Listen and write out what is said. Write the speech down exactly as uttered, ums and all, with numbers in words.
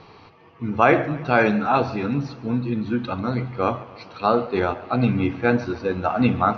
In weiten Teilen Asiens und in Südamerika strahlt der Anime-Fernsehsender Animax